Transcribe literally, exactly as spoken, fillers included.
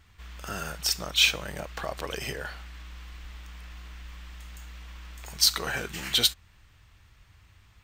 Uh, it's not showing up properly here. Let's go ahead and just